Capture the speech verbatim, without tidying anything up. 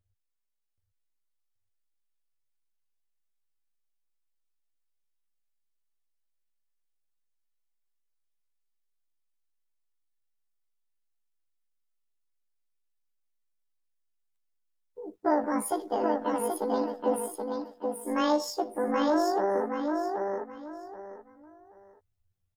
Pô, com certeza, cara, excelente, excelente. Mas, tipo, mas, tipo, mas, tipo,